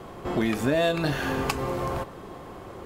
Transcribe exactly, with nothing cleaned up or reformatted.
We then